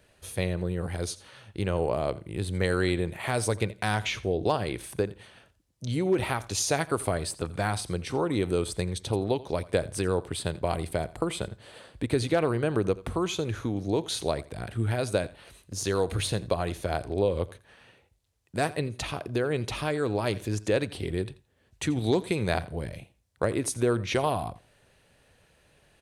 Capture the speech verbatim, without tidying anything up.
family or has, you know, uh, is married and has like an actual life, that you would have to sacrifice the vast majority of those things to look like that zero percent body fat person. Because you got to remember, the person who looks like that, who has that zero percent body fat look, that entire their entire life is dedicated to looking that way, right? It's their job.